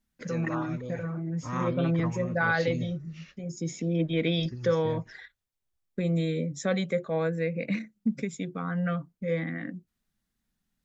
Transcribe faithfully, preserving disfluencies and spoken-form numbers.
aziendale. Per un- sì, Ah, economia micro comunque, aziendale, sì. di, sì, sì, sì, Sì, sì. diritto, quindi solite cose che, che si fanno. eh,